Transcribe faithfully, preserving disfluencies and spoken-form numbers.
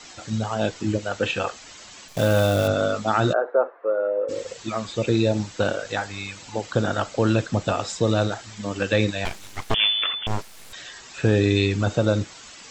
في النهاية كلنا بشر. مع الأسف العنصرية يعني ممكن أن أقول لك متأصلة، نحن لدينا يعني في مثلا